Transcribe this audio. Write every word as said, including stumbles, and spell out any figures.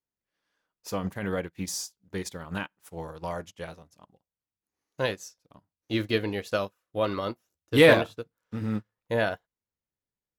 So I'm trying to write a piece based around that for a large jazz ensemble. Nice. So you've given yourself one month to yeah. finish the... Mm-hmm. Yeah.